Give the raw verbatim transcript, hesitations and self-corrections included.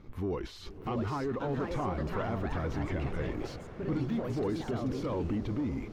Voice. I'm hired all the time for advertising campaigns, but a deep voice doesn't sell B two B.